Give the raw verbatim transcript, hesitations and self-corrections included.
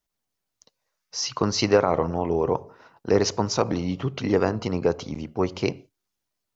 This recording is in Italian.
Si considerarono loro le responsabili di tutti gli eventi negativi poiché